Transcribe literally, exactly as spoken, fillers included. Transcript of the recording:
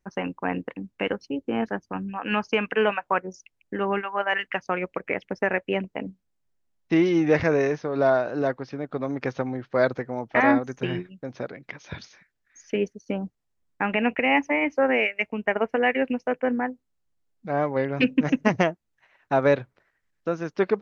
se encuentren. Pero sí, tienes razón, no, no siempre lo mejor es luego, luego dar el casorio porque después se arrepienten. Sí, y deja de eso, la, la cuestión económica está muy fuerte como para Ah, ahorita sí, pensar en casarse. sí, sí, sí. Aunque no creas eh, eso de, de juntar dos salarios no está tan mal. Ah, bueno. A ver, entonces, ¿tú qué